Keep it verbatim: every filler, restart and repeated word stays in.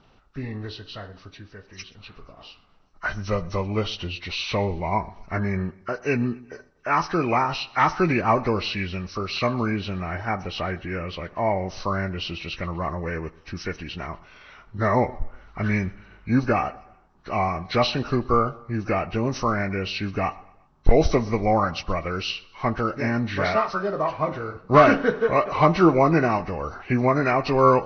being this excited for two fifties and Supercross? The the list is just so long. I mean, in after last after the outdoor season, for some reason I had this idea. I was like, oh, Ferrandis is just going to run away with two fifties now. No, I mean, you've got uh, Justin Cooper, you've got Dylan Ferrandis, you've got both of the Lawrence brothers, Hunter yeah, and Jet. Let's not forget about Hunter. Right. uh, Hunter won an outdoor. He won an outdoor